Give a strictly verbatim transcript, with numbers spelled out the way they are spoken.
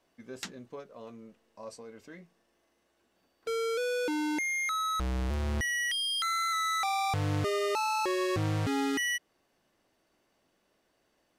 this input on oscillator three.